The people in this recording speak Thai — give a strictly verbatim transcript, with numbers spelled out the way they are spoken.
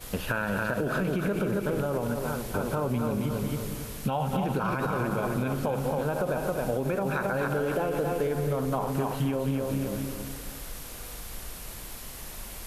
ใช่ใช่โอ้ใครคิดก็ตื่นเต้นแล้วลองนะถ้าเรามีเงินนี้น้องยี่สิบล้านแบบเงินสดแล้วก็แบบโอ้ไม่ต้องหักอะไรเลยได้เต็มเต็มนอนหนอกเพียว